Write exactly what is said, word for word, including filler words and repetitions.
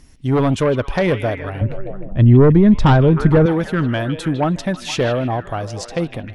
You will enjoy the pay of that rank, and you will be entitled, together with your men, to one-tenth share in all prizes taken.